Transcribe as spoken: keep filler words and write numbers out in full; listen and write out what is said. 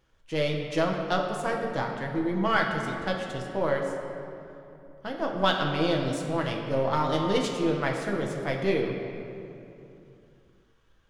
Jay jumped up beside the doctor, who remarked as he touched his horse, "I don't want a man this morning, though I'll enlist you in my service if I do."